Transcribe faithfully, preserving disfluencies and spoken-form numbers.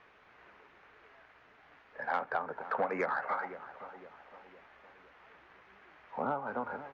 And out down to the twenty-yard line. Well, I don't have